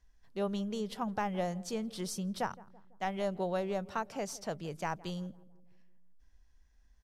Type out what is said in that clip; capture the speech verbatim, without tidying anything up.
刘明利创办人兼执行长，担任国卫院 Podcast 特别嘉宾。